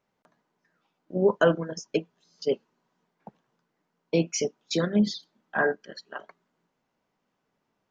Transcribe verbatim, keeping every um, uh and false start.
Hubo algunas excep excepciones al traslado.